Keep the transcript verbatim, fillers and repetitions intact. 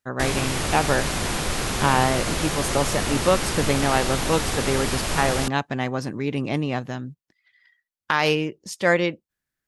or writing ever. Uh, people still sent me books because they know I love books, but they were just piling up and I wasn't reading any of them. I started